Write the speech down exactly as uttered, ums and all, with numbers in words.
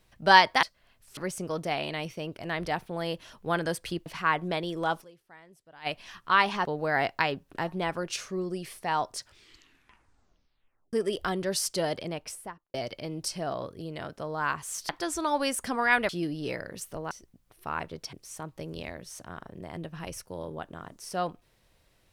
But that's every single day. And I think, and I'm definitely one of those people who've had many lovely friends, but I, I have where I, I, I've never truly felt completely understood and accepted until, you know, the last, that doesn't always come around every few years, the last five to ten something years, uh, in the end of high school and whatnot. So